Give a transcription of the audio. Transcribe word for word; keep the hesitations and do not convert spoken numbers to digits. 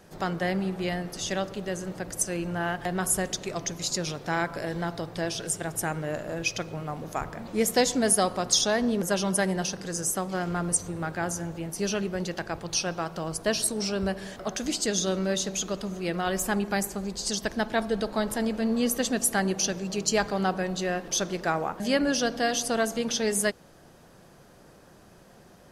pandemii, więc środki dezynfekcyjne, maseczki oczywiście, że tak, na to też zwracamy szczególną uwagę. Jesteśmy zaopatrzeni, zarządzanie nasze kryzysowe, mamy swój magazyn, więc jeżeli będzie taka potrzeba, to też służymy. Oczywiście, że my się przygotowujemy, ale sami Państwo widzicie, że tak naprawdę do końca nie, nie jesteśmy w stanie przewidzieć, jak ona będzie przebiegała. Wiemy, że też coraz większe jest